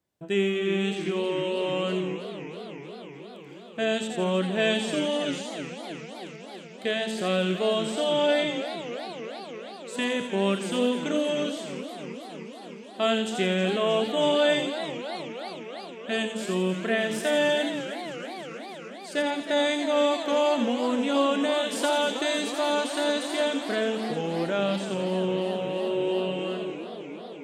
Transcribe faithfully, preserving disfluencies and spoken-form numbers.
Bendición es por Jesús que salvo soy, si por su cruz al cielo voy, en su presencia tengo comunión, Él satisface siempre el corazón.